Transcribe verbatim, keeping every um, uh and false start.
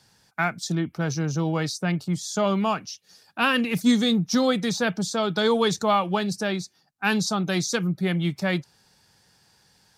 Absolute pleasure as always. Thank you so much. And if you've enjoyed this episode, they always go out Wednesdays and Sundays, seven p.m. U K.